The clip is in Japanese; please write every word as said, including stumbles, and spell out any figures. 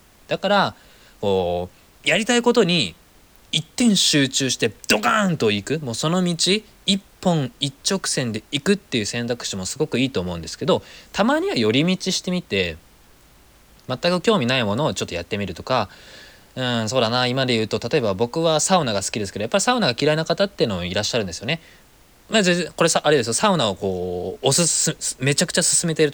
だからこうやりたいことに一点集中してドカーンと行く、もうその道一本一直線で行くっていう選択肢もすごくいいと思うんですけど、たまには寄り道してみて全く興味ないものをちょっとやってみるとか、うんそうだな、今で言うと例えば僕はサウナが好きですけど、やっぱりサウナが嫌いな方っていうのもいらっしゃるんですよね。まあ、これさあれですよ、サウナをこうおすすめちゃくちゃ勧めてる